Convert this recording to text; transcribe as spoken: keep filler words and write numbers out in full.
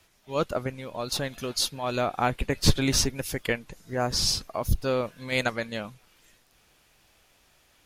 Worth Avenue also includes smaller, architecturally significant villas off the main avenue.